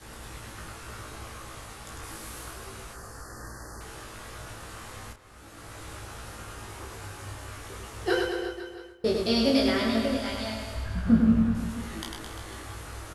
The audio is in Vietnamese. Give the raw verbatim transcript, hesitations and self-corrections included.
Ê, cái này lại nha, cái này lại nha.